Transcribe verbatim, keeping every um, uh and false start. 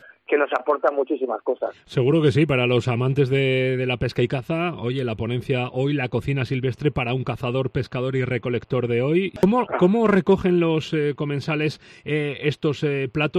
que nos aporta muchísimas cosas. Seguro que sí, para los amantes de, de la pesca y caza. Oye, la ponencia hoy, la cocina silvestre para un cazador, pescador y recolector de hoy. ¿Cómo, cómo recogen los eh, comensales eh, estos eh, platos?